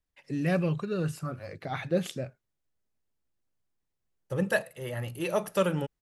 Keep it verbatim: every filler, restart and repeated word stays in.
اللعبة وكده بس، ما- كأحداث لا. طب انت يعني ايه اكتر